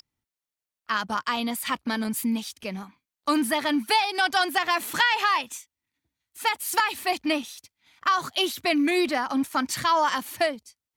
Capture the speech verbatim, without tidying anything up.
Aber eines hat man uns nicht genommen. Unseren Willen und unsere Freiheit! Verzweifelt nicht! Auch ich bin müde und von Trauer erfüllt.